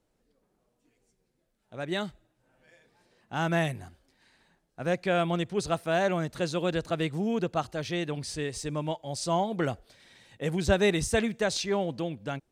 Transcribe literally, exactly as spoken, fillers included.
Ça va bien? Amen. Avec euh, mon épouse Raphaël, on est très heureux d'être avec vous, de partager donc ces, ces moments ensemble. Et vous avez les salutations donc d'un